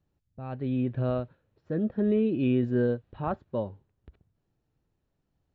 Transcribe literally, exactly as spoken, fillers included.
But it certainly is possible.